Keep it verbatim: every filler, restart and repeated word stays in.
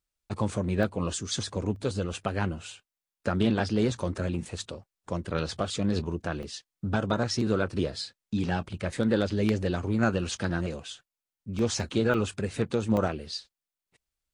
a conformidad con los usos corruptos de los paganos. También las leyes contra el incesto, contra las pasiones brutales, bárbaras idolatrías, y la aplicación de las leyes de la ruina de los cananeos. Dios adquiera los preceptos morales.